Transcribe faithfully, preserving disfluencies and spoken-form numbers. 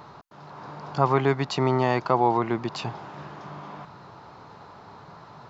а вы любите меня и кого вы любите